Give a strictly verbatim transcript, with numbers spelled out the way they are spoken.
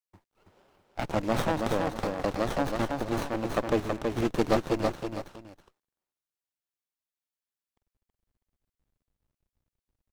T'as de la chance, t'as de la chance, la proposition ne sera pas éviter de la fenêtre.